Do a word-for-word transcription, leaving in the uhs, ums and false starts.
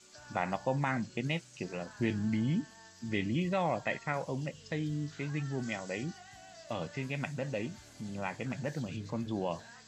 và nó có mang một cái nét kiểu là huyền bí về lý do là tại sao ông lại xây cái dinh vua mèo đấy ở trên cái mảnh đất đấy, là cái mảnh đất mà hình con rùa.